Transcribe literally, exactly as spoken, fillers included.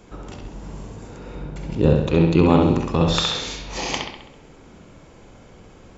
Yeah, twenty-one because